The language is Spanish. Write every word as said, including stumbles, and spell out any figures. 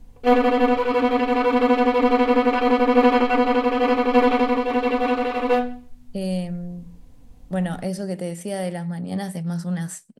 Eh, bueno, eso que te decía de las mañanas es más una,